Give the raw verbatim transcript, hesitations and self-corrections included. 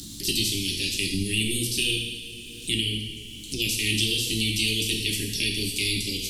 to do something like that, Jaden, where you move to, you know, Los Angeles and you deal with a different type of gang culture.